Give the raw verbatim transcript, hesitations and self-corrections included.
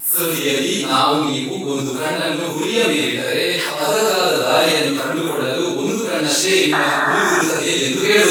ಸತಿಯಲ್ಲಿ ನಾವು ನೀವು ಒಂದು ಕಣ್ಣನ್ನು ಹುಲಿಯ ಮೇಲಿಟ್ಟರೆ ಅದಕ್ಕಾದ ದಾರಿಯನ್ನು ಕಂಡುಕೊಳ್ಳಲು ಒಂದು ಕಣ್ಣಷ್ಟೇ ಉಳಿದಿರುತ್ತದೆ ಎಂದು ಹೇಳುತ್ತಾರೆ.